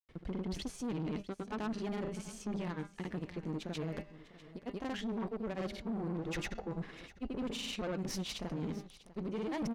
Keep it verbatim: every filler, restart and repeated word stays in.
семьи, что там, где родилась семья, а конкретный человек. Я также не могу продать мою дочку и прочие сочетания. Выделяем